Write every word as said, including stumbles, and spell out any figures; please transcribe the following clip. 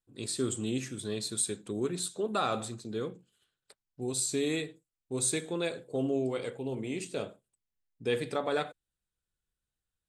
em seus nichos, né, em seus setores, com dados, entendeu? Você, você como é- como economista, deve trabalhar